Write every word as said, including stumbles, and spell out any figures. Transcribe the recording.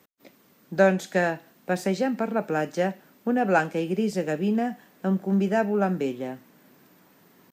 Doncs que, passejant per la platja, una blanca i grisa gavina em convidà a volar amb ella.